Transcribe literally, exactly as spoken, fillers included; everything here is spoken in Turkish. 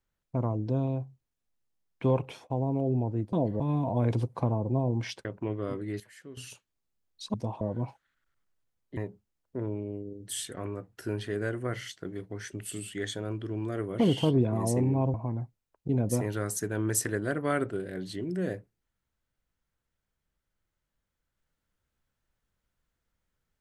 Herhalde dört falan olmadıydı ama ayrılık kararını almıştık. Yapma be abi, geçmiş olsun. Sabah abi. Yine, ıı, işte anlattığın şeyler var. Tabii hoşnutsuz yaşanan durumlar Tabii var. tabii ya, Yine onlar senin hani yine de seni rahatsız eden meseleler vardı Erciğim de.